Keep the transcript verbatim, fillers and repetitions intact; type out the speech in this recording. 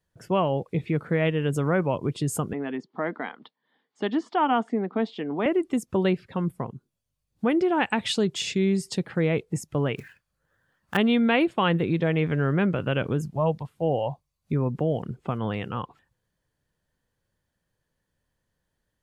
well if you're created as a robot, which is something that is programmed. So just start asking the question, where did this belief come from? When did I actually choose to create this belief? And you may find that you don't even remember that it was well before you were born, funnily enough.